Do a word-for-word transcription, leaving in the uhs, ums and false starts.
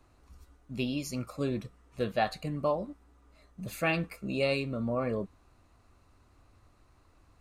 These include the Vatican Bowl, the Frank Liais Memorial